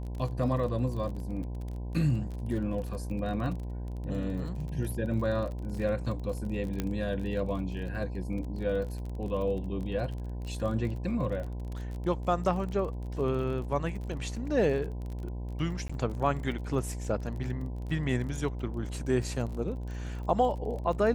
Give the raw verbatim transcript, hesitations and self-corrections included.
Akdamar adamız var bizim gölün ortasında hemen. Ee, turistlerin bayağı ziyaret noktası diyebilirim. Yerli, yabancı, herkesin ziyaret odağı olduğu bir yer. Hiç daha önce gittin mi oraya? Yok, ben daha önce e, Van'a gitmemiştim de duymuştum tabii. Van Gölü klasik zaten. Bilim, bilmeyenimiz yoktur bu ülkede yaşayanların. Ama o adayla